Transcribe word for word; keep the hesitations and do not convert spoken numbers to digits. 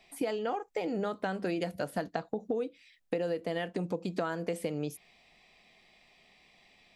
Hacia el norte, no tanto ir hasta Salta, Jujuy, pero detenerte un poquito antes en Misiones.